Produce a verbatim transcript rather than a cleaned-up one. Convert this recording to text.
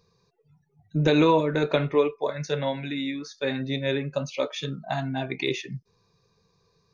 The low-order control points are normally used for engineering, construction, and navigation.